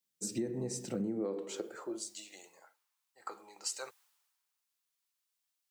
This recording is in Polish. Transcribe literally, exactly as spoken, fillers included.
Zwiernie stroniły od przepychu zdziwienia, jak od niedostępnej